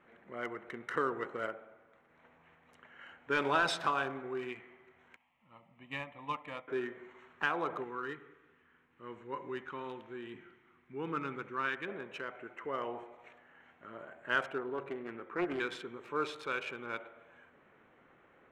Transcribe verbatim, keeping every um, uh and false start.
I would concur with that. Then last time we uh, began to look at the allegory of what we call the woman and the dragon in chapter twelve, uh, after looking in the previous, in the first session, at